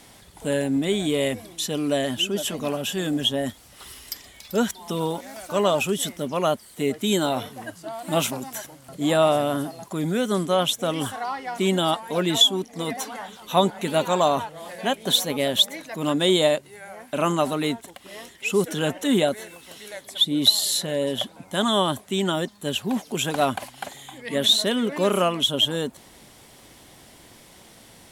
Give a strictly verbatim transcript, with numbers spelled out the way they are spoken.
meie selle suitsukala söömise õhtu kala suitsutab alati Tiina Nasvalt. Ja kui möödunud aastal Tiina oli suutnud hankida kala lätlaste käest, kuna meie rannad olid suhteliselt tühjad, siis täna Tiina ütles uhkusega ja sel korral sa sööd